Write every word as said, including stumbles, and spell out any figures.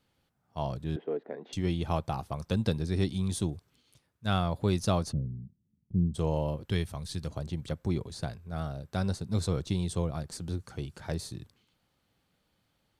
哦，就是说可能七月一号打房等等的这些因素，那会造成就是说对房市的环境比较不友善。那当然那时候那时候有建议说啊，是不是可以开始